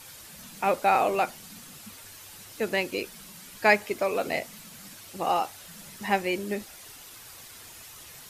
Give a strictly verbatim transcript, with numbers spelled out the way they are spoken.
alkaa olla jotenkin kaikki tollanen vaan hävinnyt.